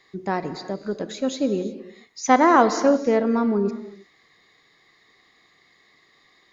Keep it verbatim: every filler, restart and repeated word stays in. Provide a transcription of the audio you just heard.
voluntaris de protecció civil serà el seu terme municipal.